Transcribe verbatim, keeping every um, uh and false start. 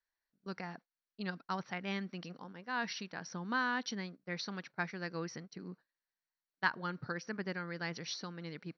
look at, you know, outside in thinking, "Oh my gosh, she does so much," and then there's so much pressure that goes into that one person, but they don't realize there's so many other people